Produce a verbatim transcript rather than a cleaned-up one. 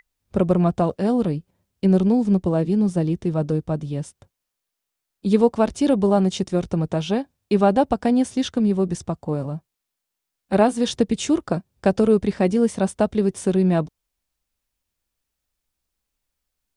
Пробормотал Элрой и нырнул в наполовину залитый водой подъезд. Его квартира была на четвертом этаже, и вода пока не слишком его беспокоила. Разве что печурка, которую приходилось растапливать сырыми облаками.